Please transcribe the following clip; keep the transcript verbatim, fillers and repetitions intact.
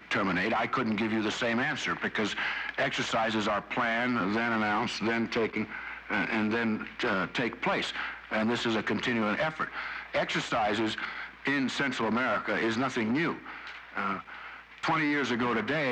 terminate, I couldn't give you the same answer, because exercises are planned, then announced, then taken, uh, and then uh, take place. And this is a continuing effort. Exercises in Central America is nothing new. Uh, twenty years ago today,